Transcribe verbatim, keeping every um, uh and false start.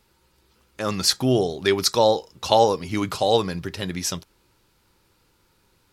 on the school, they would call, call him, he would call them and pretend to be something.